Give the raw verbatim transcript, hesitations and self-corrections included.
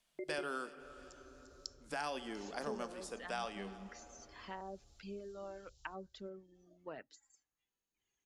better value. I don't remember if he said value. Have pillar outer webs.